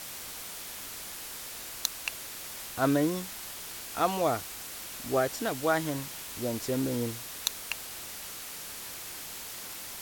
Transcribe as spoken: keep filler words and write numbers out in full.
Amanyi Amoah Boakye na Boahen yɛ nkyɛnbenyin.